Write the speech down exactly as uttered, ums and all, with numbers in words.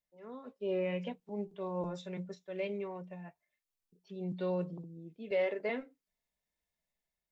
no, che che appunto sono in questo legno tra tinto di di verde